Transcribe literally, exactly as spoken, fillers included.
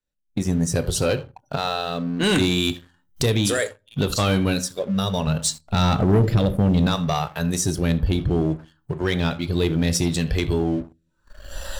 is in this episode. Um, mm. The Debbie, right. the phone when it's got mum on it, uh, a real California number, and this is when people would ring up. You could leave a message, and people